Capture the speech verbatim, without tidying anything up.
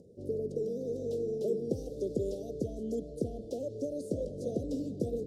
करते, और बात पे आजा मुझा पे फिर सोचा नहीं करते।